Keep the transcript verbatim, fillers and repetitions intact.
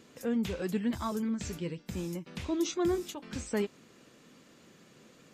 önce ödülün alınması gerektiğini, konuşmanın çok kısa